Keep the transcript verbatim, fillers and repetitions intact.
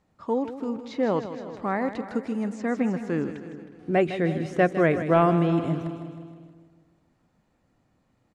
Cold food chilled prior to cooking and serving the food. Make sure you separate raw meat and